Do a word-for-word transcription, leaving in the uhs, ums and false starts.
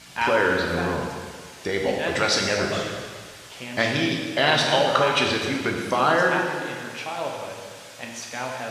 players in the room. Daboll addressing everybody. And he asked all coaches, if you've been fired, in her childhood, and Scout has